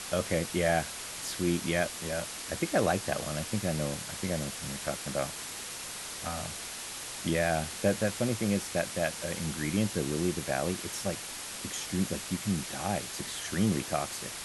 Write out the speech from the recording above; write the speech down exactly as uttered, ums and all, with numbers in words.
Okay, yeah. Sweet, yeah, yeah. I think I like that one. I think I know I think I know what you're talking about. Uh, yeah, that that funny thing is that that uh, ingredient, the lily of the valley, it's like extreme. Like you can die. It's extremely toxic.